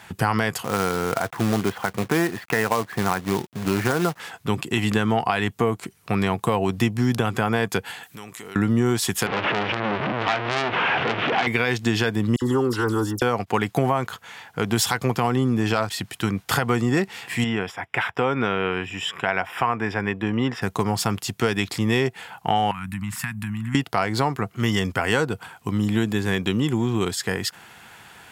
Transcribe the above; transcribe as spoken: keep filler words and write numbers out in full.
permettre euh, à tout le monde de se raconter. Skyrock, c'est une radio de jeunes. Donc évidemment, à l'époque, on est encore au début d'Internet. Donc le mieux, c'est de s'adresser aux jeunes. Une radio qui agrège déjà des millions de jeunes auditeurs pour les convaincre de se raconter en ligne. Déjà, c'est plutôt une très bonne idée. Puis ça cartonne jusqu'à la fin des années deux mille. Ça commence un petit peu à décliner en deux mille sept deux mille huit, par exemple. Mais il y a une période au milieu des années deux mille où Sky